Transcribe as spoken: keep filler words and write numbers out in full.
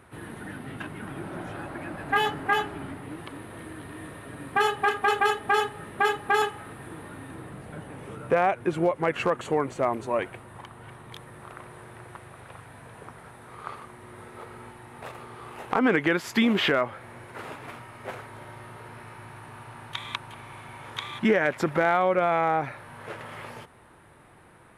That is what my truck's horn sounds like. I'm gonna get a steam show. Yeah, it's about, uh,